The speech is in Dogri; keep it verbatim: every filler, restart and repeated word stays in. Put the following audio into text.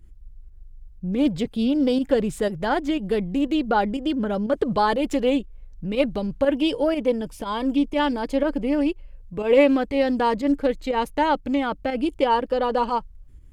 में जकीन नेईं करी सकदा जे गड्डी दी बाडी दी मरम्मत बारे च रेही। में बंपर गी होए दे नुकसान गी ध्याना च रखदे होई बड़े मते अंदाजन खर्चे आस्तै अपने आपै गी त्यार करा दा हा।